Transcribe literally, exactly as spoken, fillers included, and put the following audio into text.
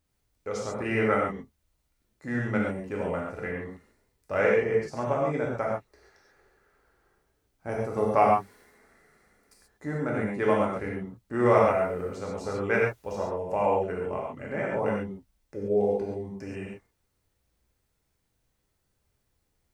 jos mä piirrän kymmenen kilometrin, tai ei, sanotaan niin, että, että tota, kymmenen kilometrin pyöräilyyn semmoisen lepposalla vauhdilla menee noin puoli tuntia.